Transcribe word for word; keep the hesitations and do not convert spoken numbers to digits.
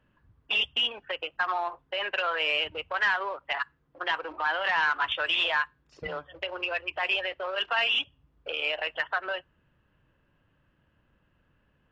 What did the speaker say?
y quince que estamos dentro de, de CONADU, o sea, una abrumadora mayoría sí. de docentes universitarias de todo el país, eh, rechazando